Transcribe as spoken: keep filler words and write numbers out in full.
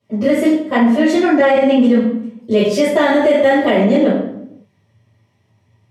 ഡ്രസ്സിൽ കൺഫ്യൂഷൻ ഉണ്ടായിരുന്നെങ്കിലും ലക്ഷ്യസ്ഥാനത്ത് എത്താൻ കഴിഞ്ഞല്ലോ.